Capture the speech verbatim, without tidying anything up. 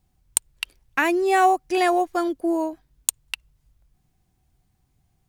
Anyiawo klẽ woƒe ŋkuwo.